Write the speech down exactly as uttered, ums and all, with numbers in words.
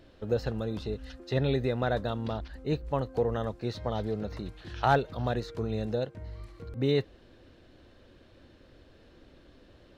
પ્રદર્શન મળ્યું છે, જેના લીધે અમારા ગામમાં એક પણ કોરોનાનો કેસ પણ આવ્યો નથી. હાલ અમારી સ્કૂલની અંદર બે